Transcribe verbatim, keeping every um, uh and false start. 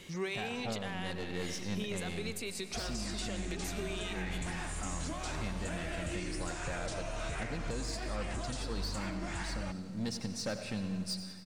range um, and his ability to transition between um, pandemic and things like that. But I think those are potentially some some misconceptions